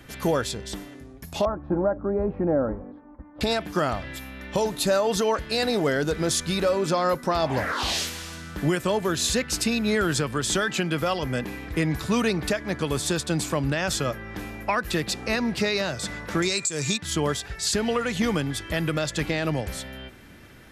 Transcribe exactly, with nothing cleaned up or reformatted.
courses, parks and recreation areas, campgrounds, hotels, or anywhere that mosquitoes are a problem. With over sixteen years of research and development, including technical assistance from NASA, Arctic's M K S creates a heat source similar to humans and domestic animals.